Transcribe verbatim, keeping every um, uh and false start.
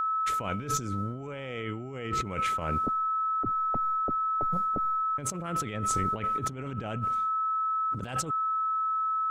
fun. This is way, way too much fun. And sometimes, again, see, like, it's a bit of a dud, but that's okay.